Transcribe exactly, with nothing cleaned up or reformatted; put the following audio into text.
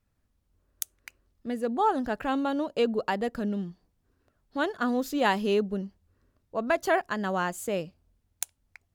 Medze bɔɔlo nkakramba no egu adaka no mu. Hɔn ahosu yɛ ahabun. Wɔbɛkyɛr ana wɔasɛe.